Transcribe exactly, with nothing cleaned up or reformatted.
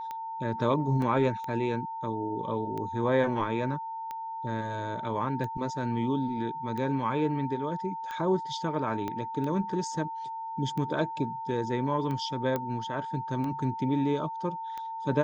آه، توجه معين حاليا أو أو هواية معينة، آه، أو عندك مثلا ميول لمجال معين من دلوقتي تحاول تشتغل عليه. لكن لو أنت لسه مش متأكد، آه، زي معظم الشباب، ومش عارف أنت ممكن تميل ليه أكتر، فده